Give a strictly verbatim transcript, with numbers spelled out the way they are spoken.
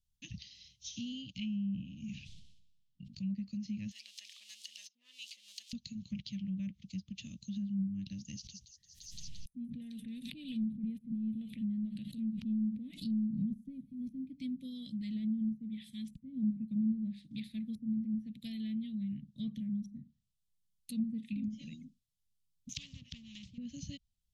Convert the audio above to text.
y eh, como que consigas el hotel con antelación y que no te toque en cualquier lugar, porque he escuchado cosas muy malas de estas. Sí, claro, creo que lo mejor ya sería irlo planeando acá con tiempo y no sé, no sé en qué tiempo del año, no sé, viajaste o me recomiendas viajar justamente en esa época del año o en otra, no sé. ¿Cómo es el clima? Sí. Pues depende, si vas a hacer